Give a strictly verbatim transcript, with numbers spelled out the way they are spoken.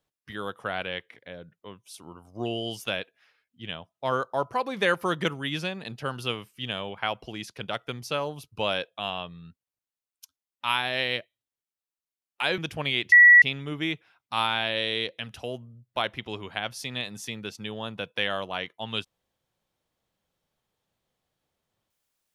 bureaucratic and uh, sort of rules that, you know, are are probably there for a good reason in terms of, you know, how police conduct themselves. But um, I, I in the twenty eighteen movie, I am told by people who have seen it and seen this new one that they are like almost